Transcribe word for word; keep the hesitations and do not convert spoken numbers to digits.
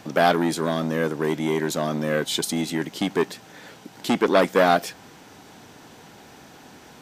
The batteries are on there, the radiator's on there. It's just easier to keep it, keep it like that.